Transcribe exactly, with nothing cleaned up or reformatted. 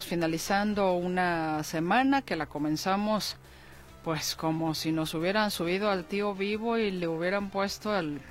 finalizando una semana que la comenzamos pues como si nos hubieran subido al tío vivo y le hubieran puesto el